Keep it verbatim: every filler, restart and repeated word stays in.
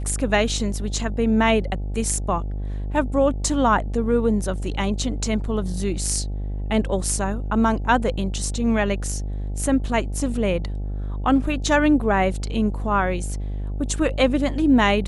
excavations which have been made at this spot have brought to light the ruins of the ancient temple of Zeus, and also, among other interesting relics, some plates of lead, on which are engraved inquiries which were evidently made